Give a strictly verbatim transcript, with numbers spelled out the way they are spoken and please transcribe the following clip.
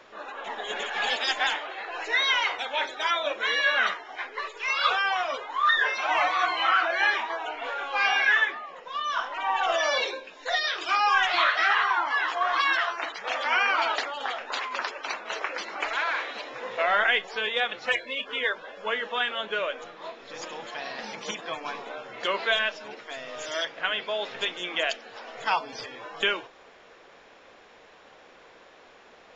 Hey, watch it down a little bit. Yeah. Oh! All right, so you have a technique here. What you're planning on doing? Just go fast and keep going. Go fast? Go fast. All right. How many bowls do you think you can get? Probably two. Two.